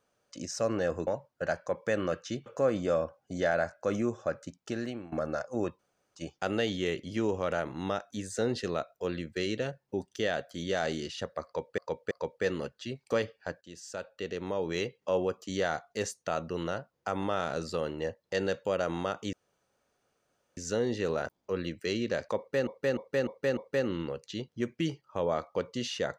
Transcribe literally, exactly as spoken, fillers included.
iso ne hugo rakopen nochi ko yo yara ko yu hoti kilimana uti anaye yu hora ma Isângela Oliveira o que ati ya ye chapacope cope cope nochi koi hati sateremawe owotia estado na Amazônia ene pora ma Isângela Oliveira copen pen pen pen pen nochi yupi hawa kotisha